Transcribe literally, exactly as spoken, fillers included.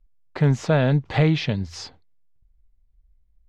concerned patients.